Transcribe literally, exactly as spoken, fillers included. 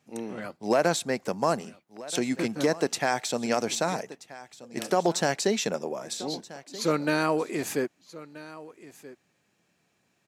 Mm. Yeah. Let us make the money so you can get the tax on the other side. It's double taxation otherwise. So now if it, so now if it,